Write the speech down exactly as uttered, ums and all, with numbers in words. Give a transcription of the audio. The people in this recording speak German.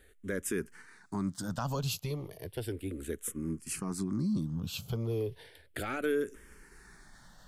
That's it. Und äh, da wollte ich dem etwas entgegensetzen. Und ich war so, nee, ich finde gerade